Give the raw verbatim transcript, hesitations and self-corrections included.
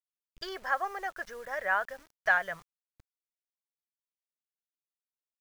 ఈ భవమునకు జూడ రాగం తాళం.